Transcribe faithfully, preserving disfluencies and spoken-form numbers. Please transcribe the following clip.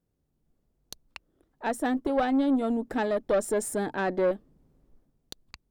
Asantewoa nye nyɔnu kalẽtɔ sesẽ aɖe.